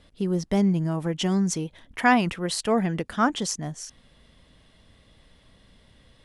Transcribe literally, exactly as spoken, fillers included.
He was bending over Jonesy, trying to restore him to consciousness.